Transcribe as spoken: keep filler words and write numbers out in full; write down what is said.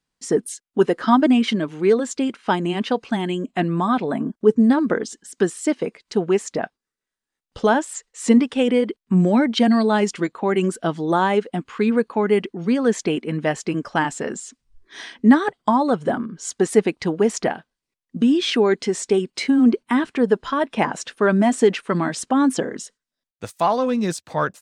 Massachusetts with a combination of real estate financial planning and modeling with numbers specific to Wista, plus syndicated, more generalized recordings of live and pre-recorded real estate investing classes. Not all of them specific to Wista. Be sure to stay tuned after the podcast for a message from our sponsors. The following is part